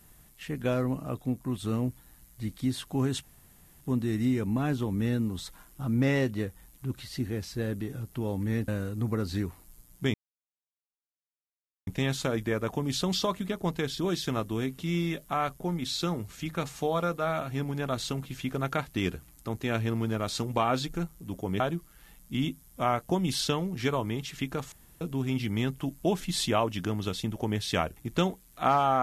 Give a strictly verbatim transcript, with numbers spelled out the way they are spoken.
chegaram à conclusão de que isso corresponderia mais ou menos à média do que se recebe atualmente uh, no Brasil. Bem, tem essa ideia da comissão, só que o que acontece hoje, senador, é que a comissão fica fora da remuneração que fica na carteira. Então tem a remuneração básica do comissário e a comissão geralmente fica fora do rendimento oficial, digamos assim, do comerciário. Então, a